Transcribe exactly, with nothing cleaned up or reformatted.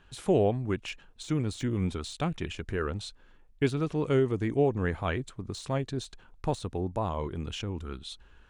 His form, which soon assumes a stoutish appearance, is a little over the ordinary height with the slightest possible bow in the shoulders.